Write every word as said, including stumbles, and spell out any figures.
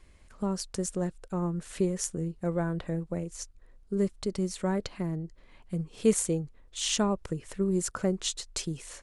clasped his left arm fiercely around her waist, lifted his right hand, and hissing sharply through his clenched teeth,